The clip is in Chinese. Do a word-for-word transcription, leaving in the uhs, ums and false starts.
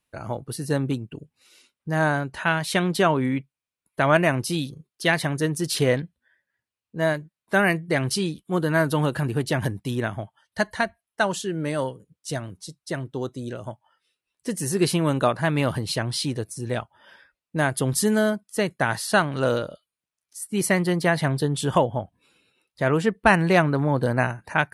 然后不是真病毒。那它相较于打完两剂加强针之前，那当然两剂莫德纳的综合抗体会降很低啦齁，它它倒是没有讲降多低了齁，这只是个新闻稿，它没有很详细的资料。那总之呢，在打上了第三针加强针之后齁，假如是半量的莫德纳，它